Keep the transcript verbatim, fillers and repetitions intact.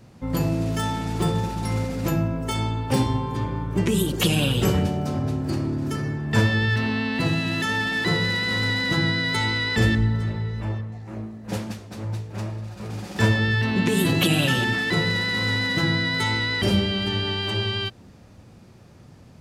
Be gay. Be gay.